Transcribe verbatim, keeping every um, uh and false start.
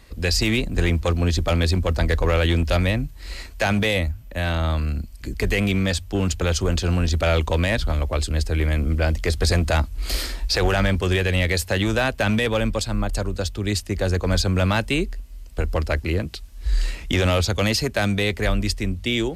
de C I B I, de l'impost municipal més important que cobra l'Ajuntament. També eh, que tinguin més punts per la subvenció municipal al comerç, amb la qual si un establiment emblemàtic es presenta segurament podria tenir aquesta ajuda. També volem posar en marxa rutes turístiques de comerç emblemàtic per portar clients i donar-los a conèixer, i també crear un distintiu